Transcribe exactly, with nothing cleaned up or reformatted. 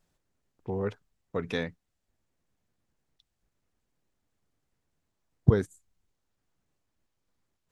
¿Por? ¿Por qué? Pues